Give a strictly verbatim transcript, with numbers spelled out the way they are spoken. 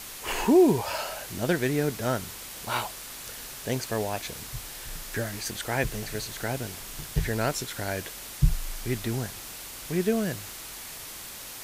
Whew, another video done. Wow. Thanks for watching. If you're already subscribed, thanks for subscribing. If you're not subscribed, what are you doing? What are you doing?